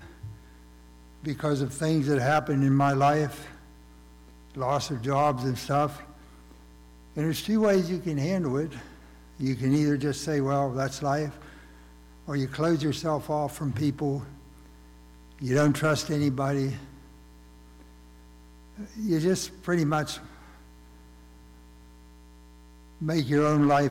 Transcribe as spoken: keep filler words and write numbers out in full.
because of things that happened in my life, loss of jobs and stuff. And there's two ways you can handle it. You can either just say, well, that's life, or you close yourself off from people. You don't trust anybody. You just pretty much make your own life